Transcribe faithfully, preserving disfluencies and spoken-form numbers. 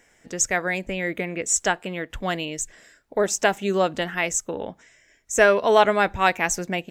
discover anything, or you're going to get stuck in your twenties or stuff you loved in high school. So a lot of my podcast was making